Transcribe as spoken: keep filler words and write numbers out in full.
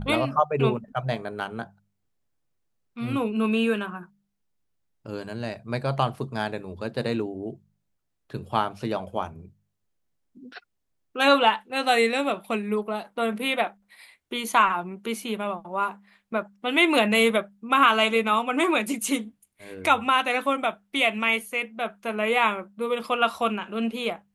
แล้วก็เข้าไปหนูดูในตำแหน่งนั้นๆน่ะอืมหนูหนูมีอยู่นะคะเออนั่นแหละไม่ก็ตอนฝึกงานเดี๋ยวหนูก็จะได้รู้ถึงความสยองขวัญเริ่มละเริ่มตอนนี้เริ่มแบบขนลุกแล้วตอนพี่แบบปีสามปีสี่มาบอกว่าแบบมันไม่เหมือนในแบบมหาลัยเลยเนาะมันไม่เหมือนจริงเออ ๆกลับมาแต่ละคนแบบเปลี่ยน mindset แบบแต่ละอย่างแบบดูเป็นคนละคนอ่ะรุ่นพี่อ่ะ